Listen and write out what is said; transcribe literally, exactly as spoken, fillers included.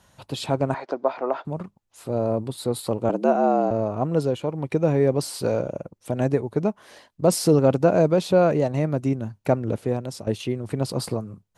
رحتش حاجة ناحية البحر الأحمر. فبص يا اسطى، الغردقة عاملة زي شرم كده، هي بس آه، فنادق وكده. بس الغردقة يا باشا يعني هي مدينة كاملة فيها ناس عايشين، وفي ناس أصلا